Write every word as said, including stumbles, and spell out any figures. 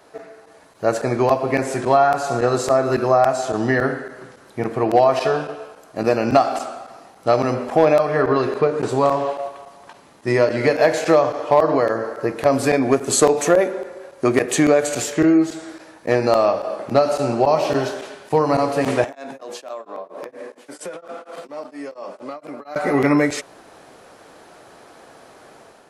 That's going to go up against the glass. On the other side of the glass or mirror, you're going to put a washer and then a nut. Now I'm going to point out here really quick as well, the, uh, you get extra hardware that comes in with the soap tray. You'll get two extra screws and uh, nuts and washers for mounting the handheld shower rod. Okay? Set up, mount the, uh, the mounting bracket. We're going to make sure